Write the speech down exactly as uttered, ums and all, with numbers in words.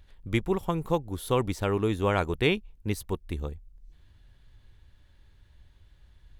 বিপুল সংখ্যক গোচৰ বিচাৰলৈ যোৱাৰ আগতেই নিষ্পত্তি হয়।